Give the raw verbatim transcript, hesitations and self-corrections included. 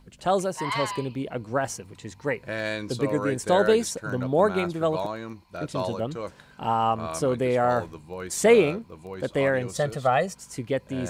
which tells us Intel's going to be aggressive, which is great. And the so bigger right the install there, base, the more the game developers into them. Um, um, so they are the voice, saying uh, the that they are incentivized to get these